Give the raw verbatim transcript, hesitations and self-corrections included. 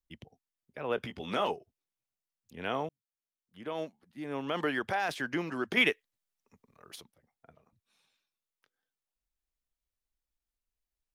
people. You got to let people know, you know, you don't, you know, remember your past, you're doomed to repeat it or something. I don't know.